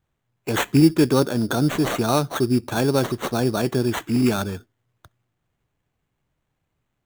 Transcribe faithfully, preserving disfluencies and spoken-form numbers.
Er spielte dort ein ganzes Jahr sowie teilweise zwei weitere Spieljahre.